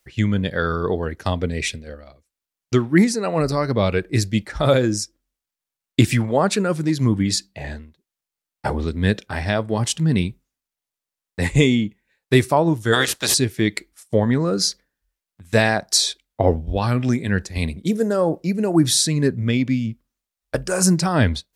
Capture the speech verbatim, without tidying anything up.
human error, or a combination thereof. The reason I want to talk about it is because if you watch enough of these movies, and I will admit I have watched many, they they follow very specific formulas that are wildly entertaining. Even though even though we've seen it maybe a dozen times,